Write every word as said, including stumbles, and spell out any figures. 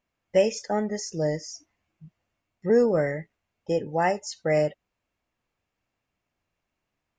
Based on this list, Brewer did widespread